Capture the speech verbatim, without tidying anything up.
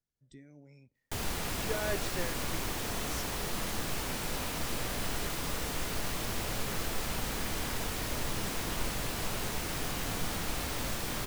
doing? Judge their deeds.